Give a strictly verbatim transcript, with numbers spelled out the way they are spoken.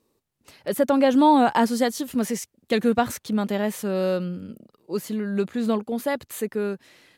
Cet engagement associatif, moi, c'est quelque part ce qui m'intéresse euh, aussi le, le plus dans le concept, c'est que